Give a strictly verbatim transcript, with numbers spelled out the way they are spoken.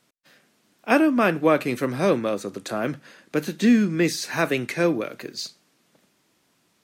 I don't mind working from home most of the time, but I do miss having co-workers.